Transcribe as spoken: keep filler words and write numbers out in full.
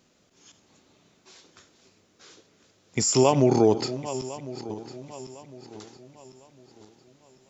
ислам урод